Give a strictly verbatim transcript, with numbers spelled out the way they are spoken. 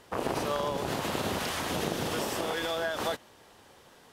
So, just so you know that.